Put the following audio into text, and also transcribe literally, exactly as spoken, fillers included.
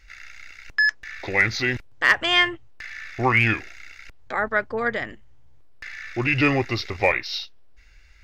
Clancy? Batman? Who are you? Barbara Gordon. What are you doing with this device?